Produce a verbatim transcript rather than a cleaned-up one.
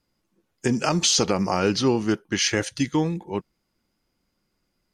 In Amsterdam also wird Beschäftigung